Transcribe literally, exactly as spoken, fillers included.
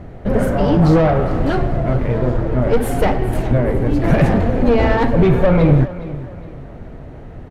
The speech? Right. Nope. Okay, that's all right. It's set. All right, that's good. Yeah. It'll be filming.